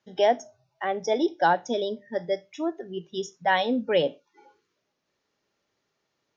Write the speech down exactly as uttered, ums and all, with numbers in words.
get Angelica telling her the truth with his dying breath.